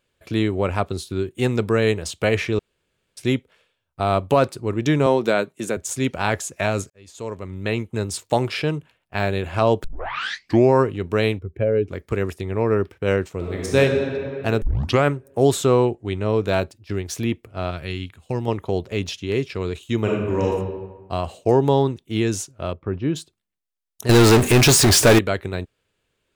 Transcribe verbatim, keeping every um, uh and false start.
what happens to the, in the brain, especially sleep. Uh, but what we do know that is that sleep acts as a sort of a maintenance function, and it helps restore your brain, prepare it, like put everything in order, prepare it for the next day. And at the time, also, we know that during sleep, uh, a hormone called H G H, or the human growth uh, hormone, is uh, produced. And there was an interesting study back in nineteen